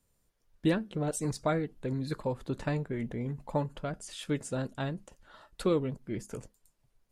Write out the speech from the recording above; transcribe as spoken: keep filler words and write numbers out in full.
Bianchi was inspired the music of the Tangerine Dream, Contrasts, Switzerland and Touring Crystal.